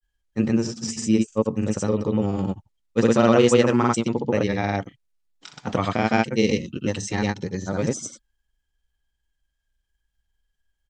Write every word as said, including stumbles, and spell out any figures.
Entonces, pues, sí he estado pensando como, pues, pues ahora voy a tener más tiempo para llegar a trabajar que le decía antes, ¿sabes?